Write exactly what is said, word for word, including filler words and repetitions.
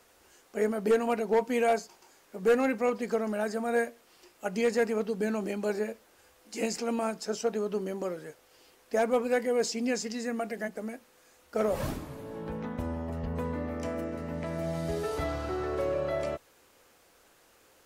પછી અમે બહેનો માટે ગોપી રાસ, બહેનોની પ્રવૃત્તિ કરવા માંડ્યા. આજે અમારે અઢી હજારથી વધુ બહેનો મેમ્બર છે, જેન્ટ્સ ક્લબમાં છસોથી વધુ મેમ્બરો છે. ત્યારબાદ બધા કે હવે સિનિયર સિટીઝન માટે કાંઈક તમે કરો.